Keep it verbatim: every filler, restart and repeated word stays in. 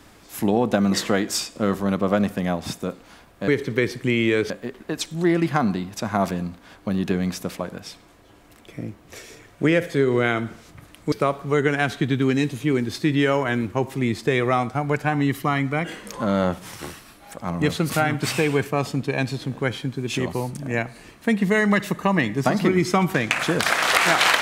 floor demonstrates over and above anything else that it, we have to basically. Uh, it, it's really handy to have in when you're doing stuff like this. Okay, we have to um, stop. We're going to ask you to do an interview in the studio, and hopefully you stay around. How, what time are you flying back? Uh, I don't know. You have some time to stay with us and to answer some questions to the sure. people. Yeah. yeah. Thank you very much for coming. This Thank is really you. something. Cheers. Yeah.